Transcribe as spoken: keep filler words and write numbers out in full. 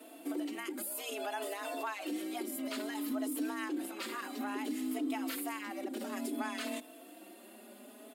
for the night to see, but I'm not white. Yes, they left with a smile, cause I'm hot, right? Think outside of the box, right?